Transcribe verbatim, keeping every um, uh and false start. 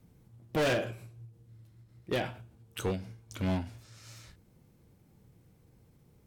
But, yeah. Cool. Come on.